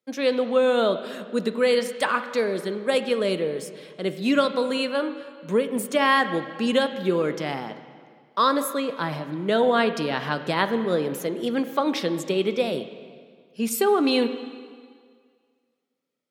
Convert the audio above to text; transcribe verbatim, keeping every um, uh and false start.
country in the world with the greatest doctors and regulators. And if you don't believe him, Britain's dad will beat up your dad. Honestly, I have no idea how Gavin Williamson even functions day to day. He's so immune...